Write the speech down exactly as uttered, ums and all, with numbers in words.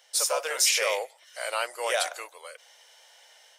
Southern State, show, and I'm going yeah. to Google it.